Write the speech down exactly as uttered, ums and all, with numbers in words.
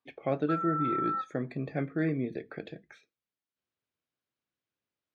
positive reviews from contemporary music critics.